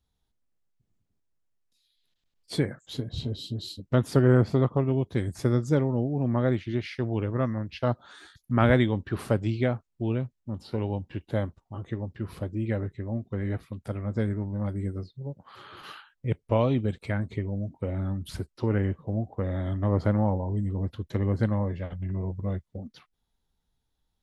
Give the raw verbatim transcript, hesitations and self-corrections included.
Sì, sì, sì, sì, sì. Penso che sto d'accordo con te. Inizia da zero, uno, uno magari ci riesce pure, però non c'ha, magari con più fatica pure, non solo con più tempo, ma anche con più fatica, perché comunque devi affrontare una serie di problematiche da solo. E poi perché anche comunque è un settore che comunque è una cosa nuova, quindi come tutte le cose nuove hanno i loro pro e contro.